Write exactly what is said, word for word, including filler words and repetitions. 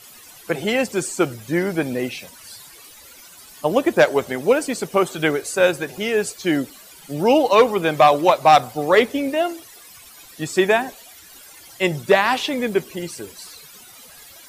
but he is to subdue the nations. Now look at that with me. What is he supposed to do? It says that he is to rule over them by what? By breaking them. You see that? And dashing them to pieces.